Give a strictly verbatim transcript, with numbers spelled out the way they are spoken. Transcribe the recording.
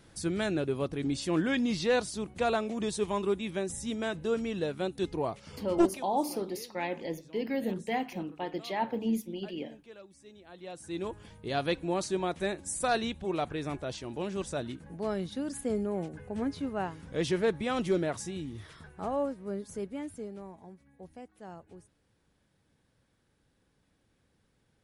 Semaine de votre émission Le Niger sur Kalangu de ce vendredi vingt-six mai deux mille vingt-trois. He was also described as bigger than Beckham by the Japanese media. Et avec moi ce matin, Sali pour la présentation. Bonjour Sali. Bonjour Seno, comment tu vas? Je vais bien, Dieu merci. Oh, c'est bien Seno. En, en fait, euh, aussi...